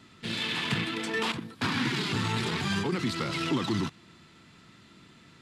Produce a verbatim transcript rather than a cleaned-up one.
Una pista. La conducció.